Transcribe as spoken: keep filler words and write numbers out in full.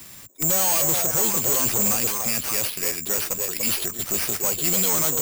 No, I was supposed to put on some nice pants yesterday to dress up for Easter, because it's like, even though we're not